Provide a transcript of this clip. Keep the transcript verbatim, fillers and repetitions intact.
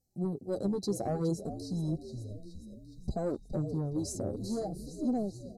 your, your image is always a key part of your research. Yes, you know,